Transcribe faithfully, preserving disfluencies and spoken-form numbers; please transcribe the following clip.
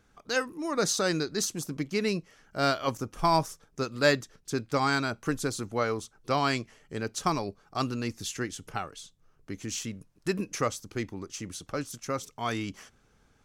They're more or less saying that this was the beginning uh, of the path that led to Diana, Princess of Wales, dying in a tunnel underneath the streets of Paris because she didn't trust the people that she was supposed to trust, that is